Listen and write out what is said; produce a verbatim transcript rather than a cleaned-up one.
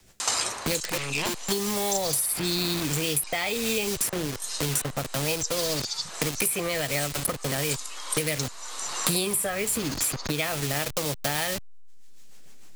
Yo creo si, si está ahí en su, en su apartamento, creo que sí me daría la oportunidad de, de verlo. Quién sabe si, si quiera hablar como tal.